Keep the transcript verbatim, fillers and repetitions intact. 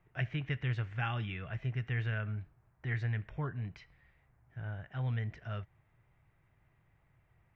I think that there's a value. I think that there's um there's an important uh, element of